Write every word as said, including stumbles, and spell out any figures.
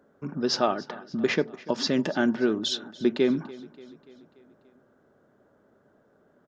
Wishart, Bishop of Saint Andrews, became